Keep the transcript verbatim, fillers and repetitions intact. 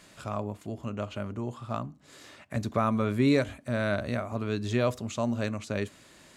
gehouden. Volgende dag zijn we doorgegaan. En toen kwamen we weer, uh, ja, hadden we dezelfde omstandigheden nog steeds.